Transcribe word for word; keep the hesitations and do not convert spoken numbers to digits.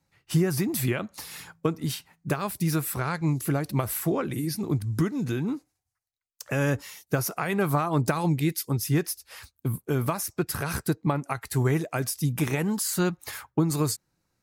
Hier sind wir und ich darf diese Fragen vielleicht mal vorlesen und bündeln. Das eine war, und darum geht's uns jetzt, was betrachtet man aktuell als die Grenze unseres